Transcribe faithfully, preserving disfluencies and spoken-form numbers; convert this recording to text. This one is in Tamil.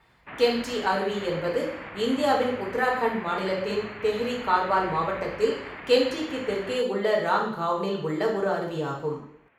கெம்ப்டி அருவி என்பது இந்தியாவின் உத்தராகண்ட் மாநிலத்தின் தெஹ்ரி கார்வால் மாவட்டத்தில் கெம்ப்டிக்கு தெற்கே உள்ள ராம் காவ்னில் உள்ள ஒரு அருவியாகும்.